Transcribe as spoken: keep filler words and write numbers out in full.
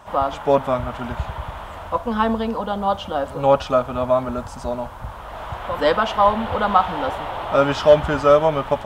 Sportwagen? Sportwagen natürlich. Hockenheimring oder Nordschleife? Nordschleife, da waren wir letztens auch noch. Selber schrauben oder machen lassen? Also wir schrauben viel selber mit Papa